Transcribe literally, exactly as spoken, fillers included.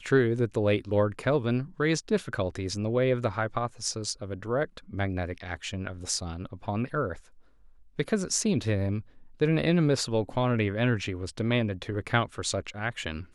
true that the late Lord Kelvin raised difficulties in the way of the hypothesis of a direct magnetic action of the sun upon the earth, because it seemed to him that an inadmissible quantity of energy was demanded to account for such action.